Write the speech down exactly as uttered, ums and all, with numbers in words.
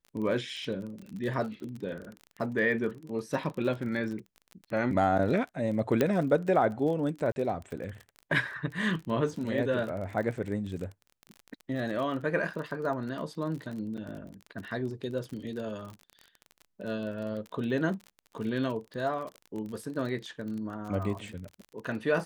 مبقاش دي حد حد قادر، والساحة كلها في النازل، فاهم؟ ما لا يعني ما كلنا هنبدل على الجون وانت هتلعب في الاخر. ما هو اسمه ايه هي ده؟ هتبقى حاجه في الرينج ده. يعني اه انا فاكر اخر حجز عملناه اصلا كان كان حجز كده اسمه ايه ده، آه كلنا كلنا وبتاع، وبس انت ما جيتش، كان ما مع، جيتش لا. وكان في واحد